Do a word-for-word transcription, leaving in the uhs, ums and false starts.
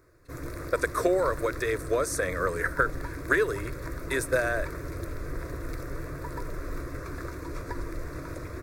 At the core of what Dave was saying earlier, really, is that